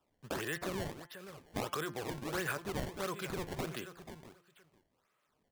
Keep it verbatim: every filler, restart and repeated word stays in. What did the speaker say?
ଧୀରେ ଚାଲ, ପାଖରେ ବହୁତ ଗୁଡ଼ାଏ ହାତୀ ରଖିଛନ୍ତି।